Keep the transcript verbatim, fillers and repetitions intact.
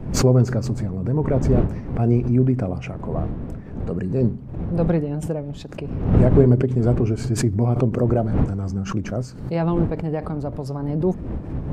Slovenská sociálna demokracia, pani Judita Lašáková. Dobrý deň. Dobrý deň, zdravím všetkých. Ďakujeme pekne za to, že ste si v bohatom programe na nás našli čas. Ja veľmi pekne ďakujem za pozvanie.